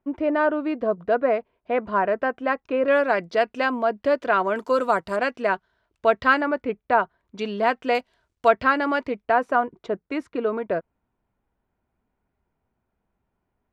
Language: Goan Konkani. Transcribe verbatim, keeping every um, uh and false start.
मंथेनारुवी धबधबे हे भारतांतल्या केरळ राज्यांतल्या मध्य त्रावणकोर वाठारांतल्या पठानमथिट्टा जिल्ह्यांतले पठानमथिट्टासावन छत्तीस किलोमीटर